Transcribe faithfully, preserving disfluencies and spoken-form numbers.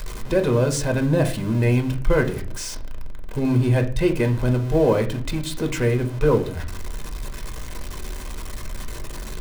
Daedalus had a nephew named Perdix, whom he had taken when a boy to teach the trade of builder.